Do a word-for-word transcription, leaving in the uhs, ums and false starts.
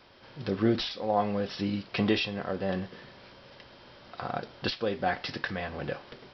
the roots along with the condition are then uh, displayed back to the command window.